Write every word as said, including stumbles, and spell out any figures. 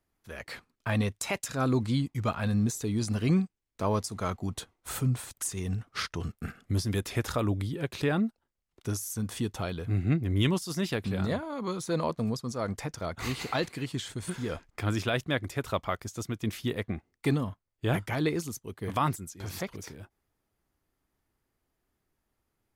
Werk. Eine Tetralogie über einen mysteriösen Ring, dauert sogar gut fünfzehn Stunden. Müssen wir Tetralogie erklären? Das sind vier Teile. Mhm. Mir musst du es nicht erklären. Ja, aber ist ja in Ordnung, muss man sagen. Tetra, Griech, altgriechisch für vier. Kann man sich leicht merken. Tetrapack ist das mit den vier Ecken. Genau. Ja? Eine geile Eselsbrücke. Wahnsinns-Eselsbrücke. Perfekt.